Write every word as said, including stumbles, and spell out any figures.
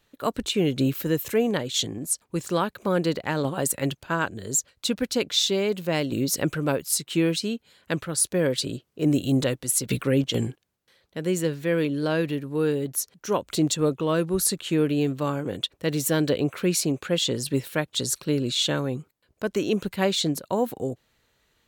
opportunity for the three nations, with like-minded allies and partners, to protect shared values and promote security and prosperity in the Indo-Pacific region. Now, these are very loaded words dropped into a global security environment that is under increasing pressures, with fractures clearly showing. But the implications of AUKUS